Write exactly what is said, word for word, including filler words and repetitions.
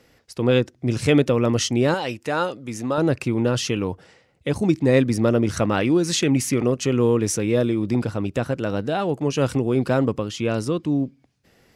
זאת אומרת, מלחמת העולם השנייה הייתה בזמן הכהונה שלו. איך הוא מתנהל בזמן המלחמה? היו איזה שהם ניסיונות שלו לסייע ליהודים ככה מתחת לרדאר, או כמו שאנחנו רואים כאן בפרשייה הזאת, הוא